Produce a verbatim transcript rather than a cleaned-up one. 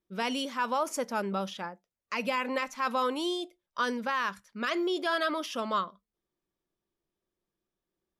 ولی حواستان باشد اگر نتوانید آن وقت من میدانم و شما.